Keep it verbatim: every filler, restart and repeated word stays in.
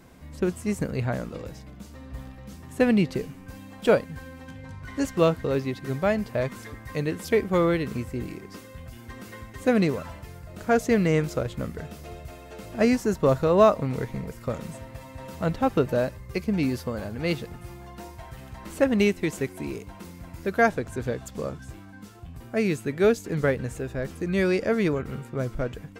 so it's decently high on the list. seventy-two. Join. This block allows you to combine text, and it's straightforward and easy to use. seventy-one. Costume name slash number. I use this block a lot when working with clones. On top of that, it can be useful in animations. seventy through sixty-eight. The graphics effects blocks. I use the ghost and brightness effects in nearly every one of my projects.